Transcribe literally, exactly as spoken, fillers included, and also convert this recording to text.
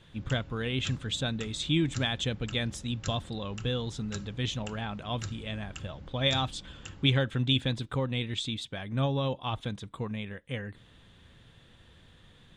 The preparation for Sunday's huge matchup against the Buffalo Bills in the divisional round of the N F L playoffs. We heard from defensive coordinator Steve Spagnuolo, offensive coordinator Eric